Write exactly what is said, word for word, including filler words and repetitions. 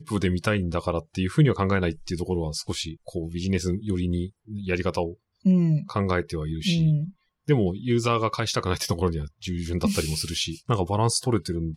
プで見たいんだからっていうふうには考えないっていうところは少しこうビジネス寄りにやり方を考えてはいるし、うんうん、でもユーザーが返したくないってところには従順だったりもするし、なんかバランス取れてるん